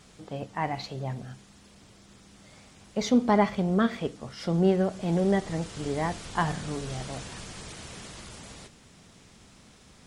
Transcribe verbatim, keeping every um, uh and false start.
de Arashiyama. Es un paraje mágico sumido en una tranquilidad arrulladora.